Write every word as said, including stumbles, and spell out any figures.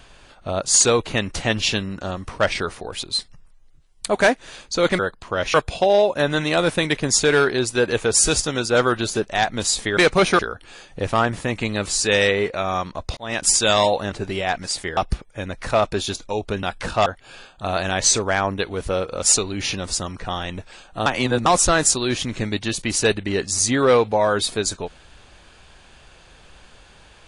uh, so can tension um, pressure forces. Okay, so it can be pressure, pull, and then the other thing to consider is that if a system is ever just at atmosphere, a pusher. If I'm thinking of, say, um, a plant cell into the atmosphere, up, and the cup is just open, a cup, uh, and I surround it with a, a solution of some kind, uh, and the outside solution can be just be said to be at zero bars physical.